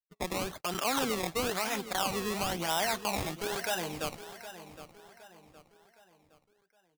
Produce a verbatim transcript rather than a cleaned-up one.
on oluline töövahend päevisilma ja ajaga on töökalender.